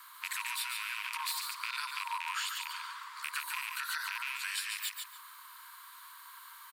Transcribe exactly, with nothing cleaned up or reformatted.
Просто ляпнула бы что-то. Какой, какая валюта, извините.